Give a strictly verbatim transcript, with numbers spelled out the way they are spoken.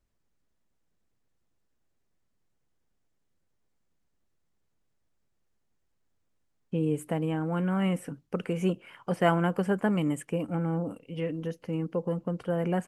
Y estaría bueno eso, porque sí, o sea, una cosa también es que uno, yo, yo estoy un poco en contra de las